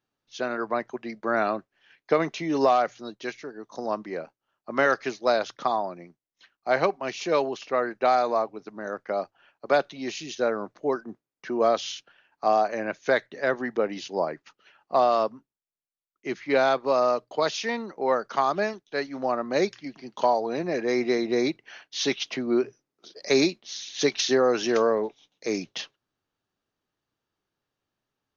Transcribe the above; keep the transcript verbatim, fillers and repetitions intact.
Senator Michael D. Brown, coming to you live from the District of Columbia, America's last colony. I hope my show will start a dialogue with America about the issues that are important to us uh, and affect everybody's life. Um, if you have a question or a comment that you want to make, you can call in at eight eight eight, six two eight, six zero zero eight.